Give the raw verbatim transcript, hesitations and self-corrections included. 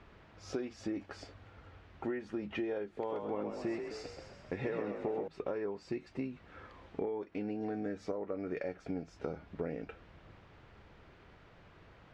C six, Grizzly G O five one six, a Heron Forbes A L sixty, or in England they're sold under the Axminster brand.